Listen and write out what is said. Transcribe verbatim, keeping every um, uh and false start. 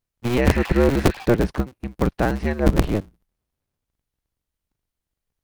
y es otro de los sectores con importancia en la región.